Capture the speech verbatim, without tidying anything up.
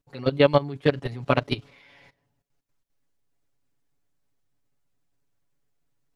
que no llama mucho la atención para ti.